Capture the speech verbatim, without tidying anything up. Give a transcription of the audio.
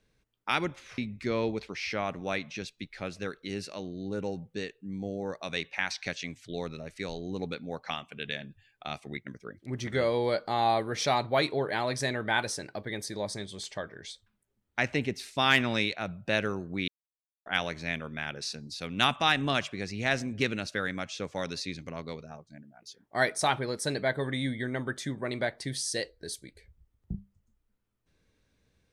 I would go with Rachaad White just because there is a little bit more of a pass-catching floor that I feel a little bit more confident in uh, for week number three. Would you go uh, Rachaad White or Alexander Mattison up against the Los Angeles Chargers? I think it's finally a better week for Alexander Mattison. So not by much because he hasn't given us very much so far this season, but I'll go with Alexander Mattison. All right, Soppy, let's send it back over to you. Your number two running back to sit this week.